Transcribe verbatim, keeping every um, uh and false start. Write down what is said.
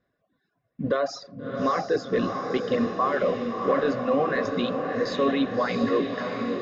Thus, Marthasville became part of what is known as the Missouri Wine Route.